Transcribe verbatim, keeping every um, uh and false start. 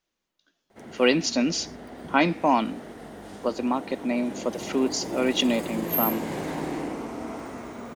For instance, Hindpon was the market name for the fruits originating from